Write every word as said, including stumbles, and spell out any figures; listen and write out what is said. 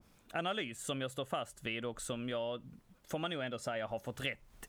analys som jag står fast vid och som jag, får man nog ändå säga, har fått rätt